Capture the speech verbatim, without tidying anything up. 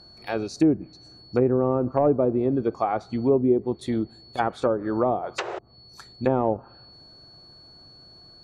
as a student. Later on, probably by the end of the class, you will be able to tap start your rods. Now,